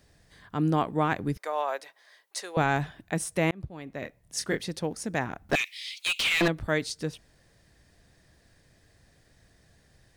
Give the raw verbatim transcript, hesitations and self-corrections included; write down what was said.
I'm not right with God, to a, a standpoint that Scripture talks about, that you can approach the